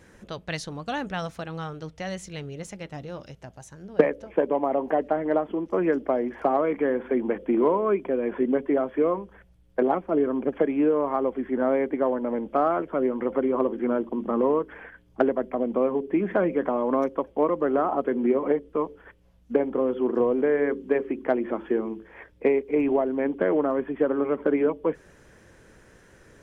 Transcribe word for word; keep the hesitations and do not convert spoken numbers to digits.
Presumo que los empleados fueron a donde usted a decirle, mire, secretario, está pasando se, esto. Se tomaron cartas en el asunto y el país sabe que se investigó y que de esa investigación, ¿verdad?, salieron referidos a la Oficina de Ética Gubernamental, salieron referidos a la Oficina del Contralor, al Departamento de Justicia, y que cada uno de estos foros, ¿verdad?, atendió esto dentro de su rol de, de fiscalización. Eh, e igualmente, una vez se hicieron los referidos, pues